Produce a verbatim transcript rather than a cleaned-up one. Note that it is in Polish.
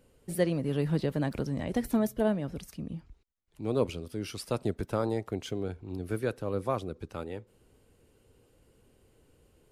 za limit, jeżeli chodzi o wynagrodzenia. I tak samo z prawami autorskimi. No dobrze, no to już ostatnie pytanie. Kończymy wywiad, ale ważne pytanie.